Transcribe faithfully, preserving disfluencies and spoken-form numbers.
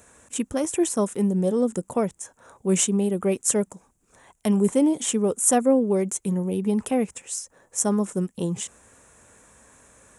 She placed herself in the middle of the court, where she made a great circle, and within it she wrote several words in Arabian characters, some of them ancient.